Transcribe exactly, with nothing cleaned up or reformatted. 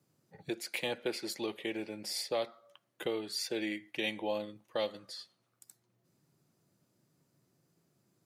Its campus is located in Sokcho City, Gangwon Province.